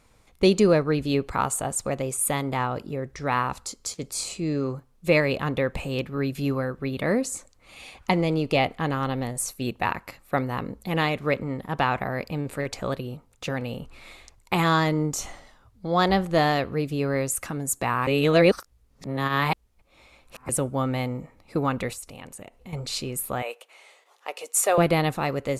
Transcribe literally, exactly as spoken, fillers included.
They do a review process where they send out your draft to two very underpaid reviewer readers, and then you get anonymous feedback from them. And I had written about our infertility journey, and one of the reviewers comes back, and I as a woman who understands it, and she's like, I could so identify with this